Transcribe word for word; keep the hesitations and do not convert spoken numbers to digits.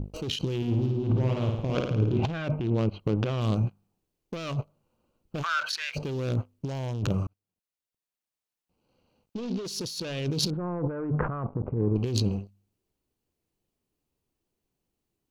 selfishly we would want our partner to be happy once we're gone. Well, perhaps after we're long gone. Needless to say, this is all very complicated, isn't it?